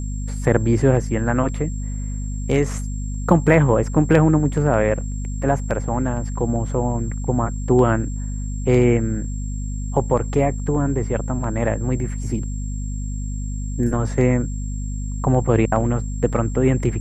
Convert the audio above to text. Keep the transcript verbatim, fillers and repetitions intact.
servicios así en la noche, es complejo, es complejo uno mucho saber de las personas, cómo son, cómo actúan, em, o por qué actúan de cierta manera. Es muy difícil. No sé cómo podría uno de pronto identificar